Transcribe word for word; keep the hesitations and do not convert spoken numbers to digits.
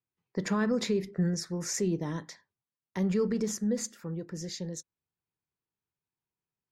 The tribal chieftains will see that, and you'll be dismissed from your position as